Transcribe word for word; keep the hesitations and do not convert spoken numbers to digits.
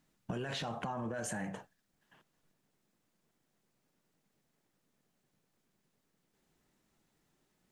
ما اقولكش على الطعم بقى ساعتها.